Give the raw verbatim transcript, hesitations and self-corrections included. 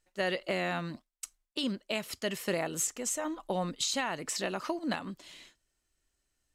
Där, eh, in, efter förälskelsen, om kärleksrelationen.